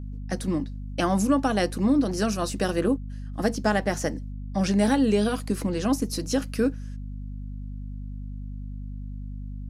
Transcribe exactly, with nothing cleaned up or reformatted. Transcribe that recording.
à tout le monde. Et en voulant parler à tout le monde, en disant « je veux un super vélo », en fait, il parle à personne. En général, l'erreur que font les gens, c'est de se dire que